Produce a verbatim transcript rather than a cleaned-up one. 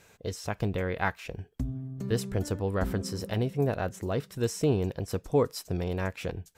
is secondary action. This principle references anything that adds life to the scene and supports the main action.